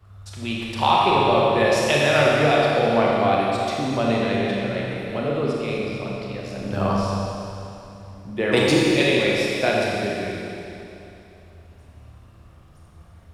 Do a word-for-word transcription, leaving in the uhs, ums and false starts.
week talking about this, and then I realized, oh my god, it's two Monday nighters tonight. One of those games is on T S N. No. There they do. Anyways, that is a good news.